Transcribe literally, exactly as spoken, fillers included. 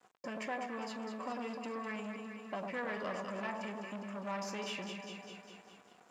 The track was recorded during a period of collective improvisation.